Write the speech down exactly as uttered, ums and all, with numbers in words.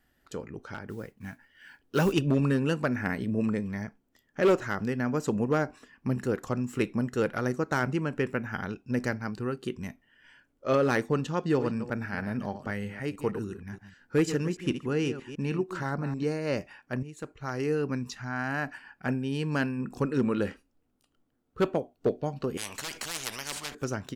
โจทย์ลูกค้าด้วยนะแล้วอีกมุมนึงเรื่องปัญหาอีกมุมนึงนะให้เราถามด้วยนะว่าสมมุติว่ามันเกิดคอนฟลิกต์มันเกิดอะไรก็ตามที่มันเป็นปัญหาในการทำธุรกิจเนี่ยเออหลายคนชอบโยนปัญหานั้นออกไปให้คนอื่นนะเฮ้ยฉันไม่ผิดเว้ยนี่ลูกค้ามันแย่อันนี้ซัพพลายเออร์มันช้าอันนี้มันคนอื่นหมดเลยเพื่อปกปกป้องตัวเองเคยเคยเห็นไหมครับภาษาอังกฤษ